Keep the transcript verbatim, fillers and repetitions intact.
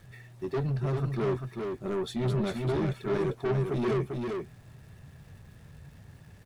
They didn't have a clue that I was using my flute to write a poem for you.